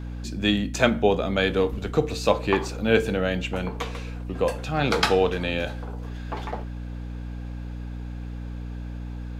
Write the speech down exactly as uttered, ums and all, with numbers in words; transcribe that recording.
The temp board that I made up with a couple of sockets, an earthing arrangement. We've got a tiny little board in here.